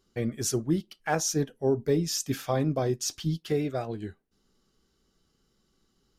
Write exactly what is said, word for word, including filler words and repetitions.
is a weak acid or base defined by its pK value.